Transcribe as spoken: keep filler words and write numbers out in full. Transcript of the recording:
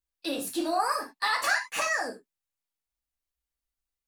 エスキモーアタック！